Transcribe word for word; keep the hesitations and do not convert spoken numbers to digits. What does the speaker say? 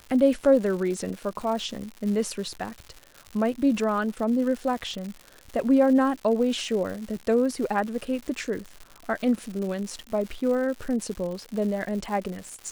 And a further reason for caution in this respect might be drawn from the reflection that we are not always sure that those who advocate the truth are influenced by purer principles than their antagonists.